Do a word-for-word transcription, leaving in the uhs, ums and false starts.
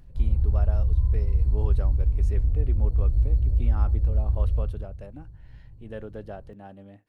कि दोबारा उस पर वो हो जाऊँ करके शिफ्ट रिमोट वर्क पे, क्योंकि यहाँ भी थोड़ा हौच पौच हो जाता है ना इधर उधर जाते ना आने में।